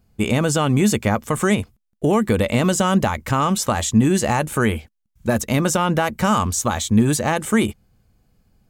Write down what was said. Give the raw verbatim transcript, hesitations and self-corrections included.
the Amazon Music app for free, or go to amazon.com slash news ad free. That's amazon.com slash news ad free.